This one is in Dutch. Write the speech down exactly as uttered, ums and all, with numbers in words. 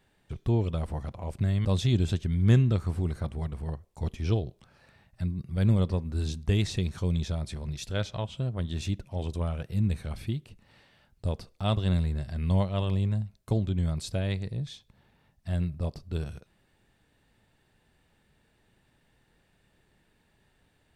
receptoren daarvoor gaat afnemen, dan zie je dus dat je minder gevoelig gaat worden voor cortisol. En wij noemen dat dan de desynchronisatie van die stressassen, want je ziet als het ware in de grafiek dat adrenaline en noradrenaline continu aan het stijgen is en dat de